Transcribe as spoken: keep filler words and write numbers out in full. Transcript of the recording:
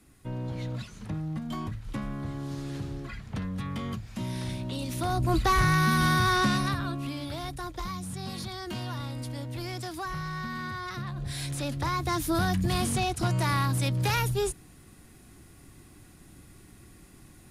Il faut qu'on parle, plus le temps passe et je m'éloigne, je peux plus te voir. C'est pas ta faute mais c'est trop tard, c'est peut-être